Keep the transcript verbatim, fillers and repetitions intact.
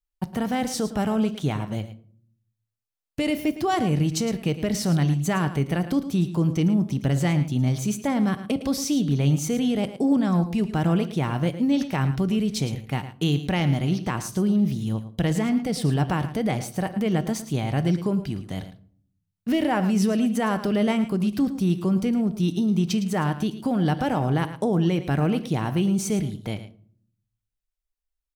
attraverso parole chiave. Per effettuare ricerche personalizzate tra tutti i contenuti presenti nel sistema è possibile inserire una o più parole chiave nel campo di ricerca e premere il tasto Invio, presente sulla parte destra della tastiera del computer. Verrà visualizzato l'elenco di tutti i contenuti indicizzati con la parola o le parole chiave inserite.